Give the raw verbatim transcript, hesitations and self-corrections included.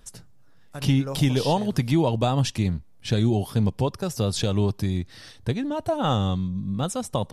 כי, כי לאונרות הגיעו ארבעה משקיעים שהיו אורחים בפודקאסט, ואז שאלו אותי, תגיד, מה אתה, מה זה הסטארט-אפ